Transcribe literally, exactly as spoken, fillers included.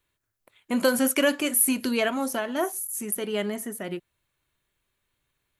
Entonces creo que si tuviéramos alas, sí sería necesario.